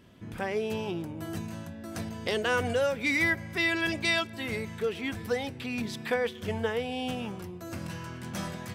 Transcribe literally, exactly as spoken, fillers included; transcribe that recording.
Pain. And I know you're feeling guilty 'cause you think he's cursed your name.